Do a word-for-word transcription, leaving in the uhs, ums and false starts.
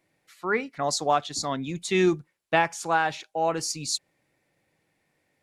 free. You can also watch us on YouTube backslash Odyssey.